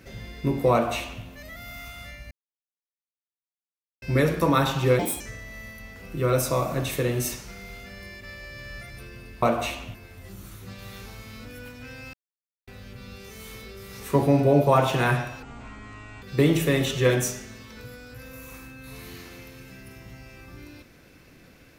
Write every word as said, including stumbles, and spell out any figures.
no corte. O mesmo tomate de antes. E olha só a diferença. Corte. Ficou com um bom corte, né? Bem diferente de antes.